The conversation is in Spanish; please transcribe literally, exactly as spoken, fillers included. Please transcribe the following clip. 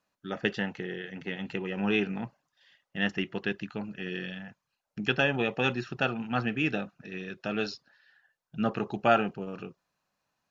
la fecha en que, en que, en que voy a morir, ¿no? En este hipotético, eh, yo también voy a poder disfrutar más mi vida, eh, tal vez no preocuparme por,